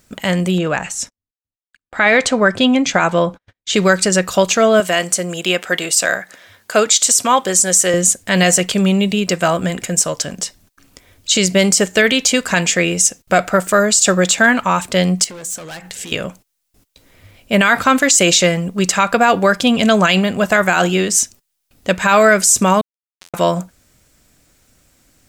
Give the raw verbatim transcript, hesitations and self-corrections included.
and the U S. Prior to working in travel, she worked as a cultural event and media producer, coach to small businesses, and as a community development consultant. She's been to thirty-two countries, but prefers to return often to a select few. In our conversation, we talk about working in alignment with our values, the power of small travel,